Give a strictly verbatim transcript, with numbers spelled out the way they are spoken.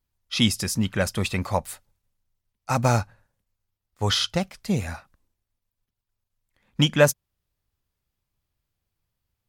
schießt es Niklas durch den Kopf. Aber wo steckt der? Niklas